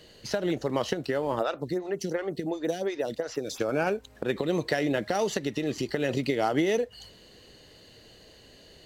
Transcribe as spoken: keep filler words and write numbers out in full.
la información que vamos a dar, porque es un hecho realmente muy grave y de alcance nacional. Recordemos que hay una causa que tiene el fiscal Enrique Gavier,